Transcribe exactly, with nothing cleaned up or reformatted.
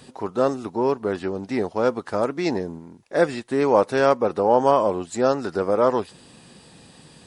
کردان لگور برجوندین خواه بکار بینن. اف جیتی واتیا بردواما آلوزیان لدورا روش